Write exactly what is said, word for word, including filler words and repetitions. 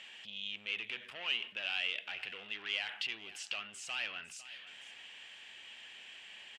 He made a good point that I, I could only react to with stunned silence.